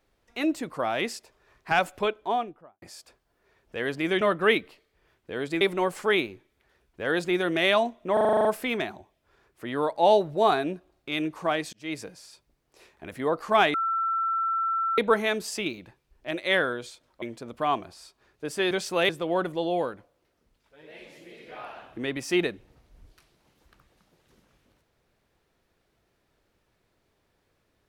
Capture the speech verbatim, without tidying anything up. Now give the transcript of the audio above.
into Christ have put on Christ. There is neither nor Greek, there is neither slave nor free, there is neither male nor female, for you are all one in Christ Jesus. And if you are Christ, Abraham's seed and heirs according to the promise. This is the word of the Lord. Thanks be to God. You may be seated.